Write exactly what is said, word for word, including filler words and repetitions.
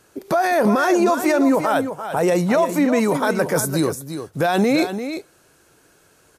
התפאר, מה היופי המיוחד? היה יופי מיוחד לקסדיות. ואני